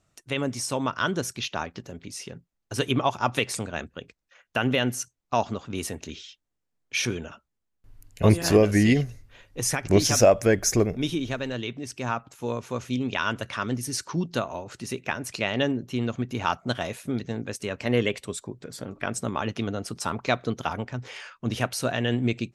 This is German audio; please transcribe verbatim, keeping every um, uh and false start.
wenn man die Sommer anders gestaltet ein bisschen, also eben auch Abwechslung reinbringt, dann wären es auch noch wesentlich schöner. Und ja, zwar wie? Ich, es sagt, Was ich ist hab, Abwechslung? Michi, ich habe ein Erlebnis gehabt vor, vor vielen Jahren, da kamen diese Scooter auf, diese ganz kleinen, die noch mit den harten Reifen, mit den, weißt du ja, keine Elektroscooter, sondern ganz normale, die man dann so zusammenklappt und tragen kann. Und ich habe so einen mir ge-